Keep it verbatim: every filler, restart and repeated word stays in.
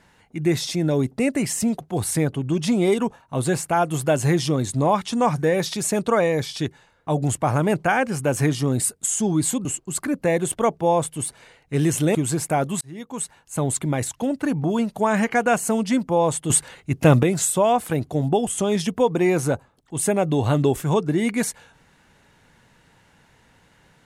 e destina oitenta e cinco por cento do dinheiro aos estados das regiões Norte, Nordeste e Centro-Oeste. Alguns parlamentares das regiões Sul e Sudeste os critérios propostos. Eles lembram que os estados ricos são os que mais contribuem com a arrecadação de impostos e também sofrem com bolsões de pobreza. O senador Randolfo Rodrigues